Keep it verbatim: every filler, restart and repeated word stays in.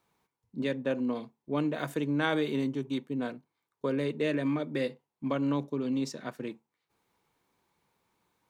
jeddatno wonde Afrique naaɓe ina jogii pinal ko leyɗeele maɓɓe mbanno colonise Afrique.